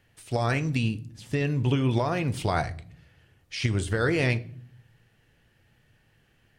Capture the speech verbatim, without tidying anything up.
flying the thin blue line flag. She was very angry.